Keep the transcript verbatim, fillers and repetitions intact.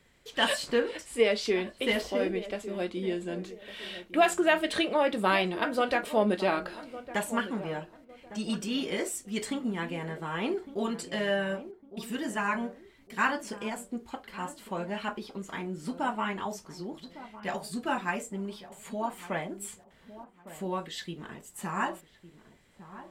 Das stimmt. Sehr schön. Ich freue mich, dass wir heute hier sind. Du hast gesagt, wir trinken heute Wein am Sonntagvormittag. Das machen wir. Die Idee ist, wir trinken ja gerne Wein und äh, ich würde sagen, gerade zur ersten Podcast-Folge habe ich uns einen super Wein ausgesucht, der auch super heißt, nämlich Four Friends. Four geschrieben als Zahl.